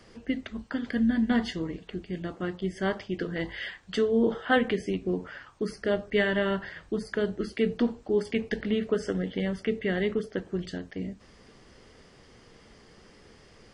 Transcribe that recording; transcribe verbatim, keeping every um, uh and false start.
पे तवक्कल करना ना छोड़े, क्योंकि अल्लाह पाक के साथ ही तो है जो हर किसी को उसका प्यारा, उसका उसके दुख को, उसकी तकलीफ को समझते हैं, उसके प्यारे को उस तक पहुंचाते हैं।